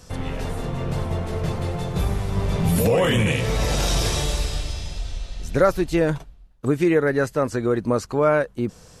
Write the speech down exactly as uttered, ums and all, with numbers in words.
Войны. Здравствуйте. В эфире радиостанция «Говорит Москва» и